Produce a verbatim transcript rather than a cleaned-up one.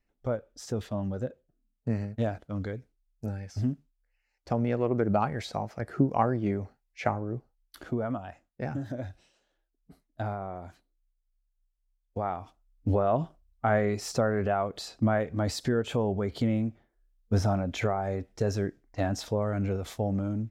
but still feeling with it. Mm-hmm. Yeah, feeling good. Nice. Mm-hmm. Tell me a little bit about yourself. Like, who are you, Charu? Who am I? Yeah. uh, wow. Well, I started out, my, my spiritual awakening was on a dry desert dance floor under the full moon